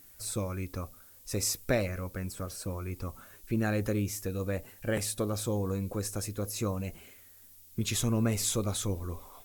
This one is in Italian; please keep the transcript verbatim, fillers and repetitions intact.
solito, se spero penso al solito, finale triste dove resto da solo in questa situazione. Mi ci sono messo da solo.